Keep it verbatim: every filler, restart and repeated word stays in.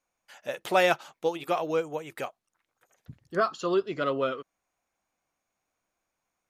uh, player, but you've got to work with what you've got. You've absolutely got to work with